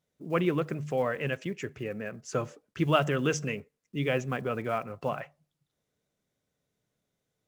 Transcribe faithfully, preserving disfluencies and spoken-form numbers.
what are you looking for in a future P M M? So if people out there listening, you guys might be able to go out and apply.